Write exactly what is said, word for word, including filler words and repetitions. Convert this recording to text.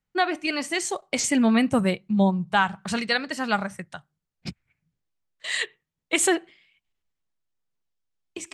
Una vez tienes eso, es el momento de montar. O sea, literalmente esa es la receta. Esa, es que